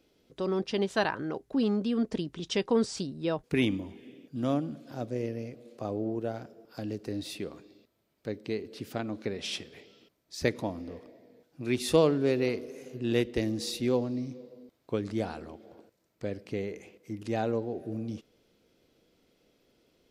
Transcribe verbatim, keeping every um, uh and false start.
Non ce ne saranno, quindi un triplice consiglio. Primo, non avere paura alle tensioni, perché ci fanno crescere. Secondo, risolvere le tensioni col dialogo, perché il dialogo unisce.